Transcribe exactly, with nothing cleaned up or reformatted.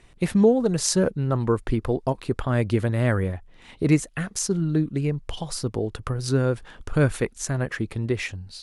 If more than a certain number of people occupy a given area, it is absolutely impossible to preserve perfect sanitary conditions.